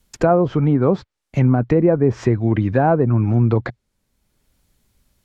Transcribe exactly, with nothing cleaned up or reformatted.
Estados Unidos en materia de seguridad en un mundo